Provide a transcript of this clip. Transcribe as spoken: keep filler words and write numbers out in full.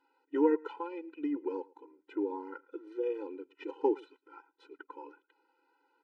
You are kindly welcome to our Vale of Jehoshaphat, so to call it.